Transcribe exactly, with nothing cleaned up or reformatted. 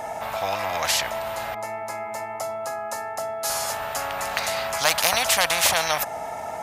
Corn worship. Like any tradition of